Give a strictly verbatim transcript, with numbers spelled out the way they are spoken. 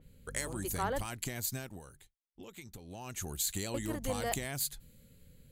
For Everything Podcast Network. Looking to launch or scale your podcast?